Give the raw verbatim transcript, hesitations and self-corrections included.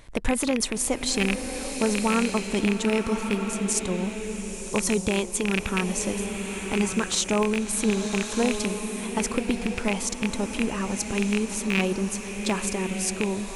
The president's reception was one of the enjoyable things in store, also dancing on Parnassus, and as much strolling, singing and flirting as could be compressed into a few hours by youths and maidens just out of school.